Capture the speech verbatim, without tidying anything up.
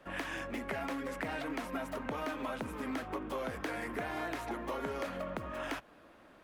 Никому не скажем, но с нас с тобой можно снимать побои. Доиграли с любовью.